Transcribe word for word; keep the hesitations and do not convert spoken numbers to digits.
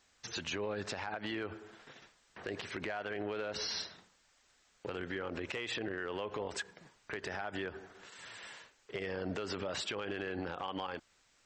It's a joy to have you. Thank you for gathering with us. Whether you're on vacation or you're local, it's great to have you. And those of us joining in online.